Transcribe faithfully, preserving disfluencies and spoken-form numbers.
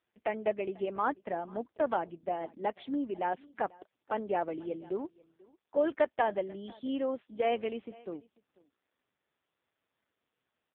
ತಂಡಗಳಿಗೆ ಮಾತ್ರ ಮುಕ್ತವಾಗಿದ್ದ ಲಕ್ಷ್ಮೀ ವಿಲಾಸ್ ಕಪ್ ಪಂದ್ಯಾವಳಿಯಲ್ಲೂ ಕೋಲ್ಕತ್ತಾದಲ್ಲಿ ಹೀರೋಸ್ ಜಯಗಳಿಸಿತ್ತು.